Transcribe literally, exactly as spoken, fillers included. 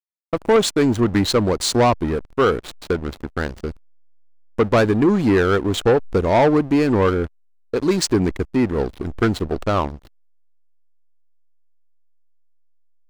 "Of course things would be somewhat sloppy at first," said Mister Francis, "but by the new year it was hoped that all would be in order, at least in the cathedrals and principal towns."